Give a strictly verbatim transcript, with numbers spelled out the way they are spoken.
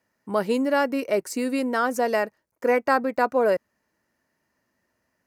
महिंद्रा दी XUV ना जाल्यार Creta beta पळय.